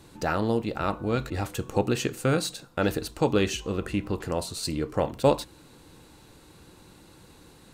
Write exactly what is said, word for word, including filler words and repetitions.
download your artwork, you have to publish it first, and if it's published, other people can also see your prompt. But